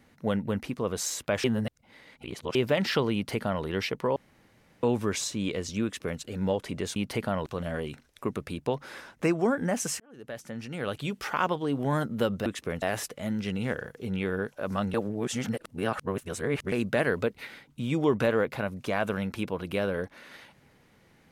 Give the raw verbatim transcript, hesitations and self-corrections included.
when when people have a special, and then they eventually you take on a leadership role, oversee, as you experience, a multidisciplinary, you take on a disciplinary group of people. They weren't necessarily the best engineer. Like you probably weren't the best, experienced, best engineer in your among your we all feels very, very better, but you were better at kind of gathering people together.